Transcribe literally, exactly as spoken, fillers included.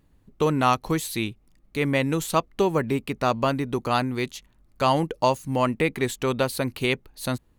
ਤੋਂ ਨਾਖੁਸ਼ ਸੀ ਕਿ ਮੈਨੂੰ ਸਭ ਤੋਂ ਵੱਡੀ ਕਿਤਾਬਾਂ ਦੀ ਦੁਕਾਨ ਵਿੱਚ "ਕਾਉਂਟ ਆਫ਼ ਮੋਂਟੇ ਕ੍ਰਿਸਟੋ" ਦਾ ਸੰਖੇਪ ਸੰਸ